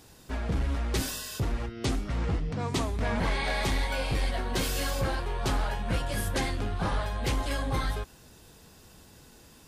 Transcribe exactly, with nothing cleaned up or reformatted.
Come on now. Man, it'll make you work hard, make you spend hard, make you want.